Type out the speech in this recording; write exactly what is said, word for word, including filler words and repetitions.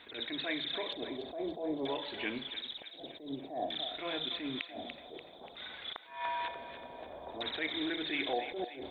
uh, contains approximately the same volume of oxygen as a tin can. Could I have the tin can? I take the liberty of